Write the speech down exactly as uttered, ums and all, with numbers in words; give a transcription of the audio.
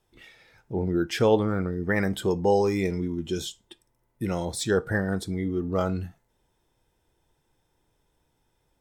when we were children and we ran into a bully and we would just, you know, see our parents and we would run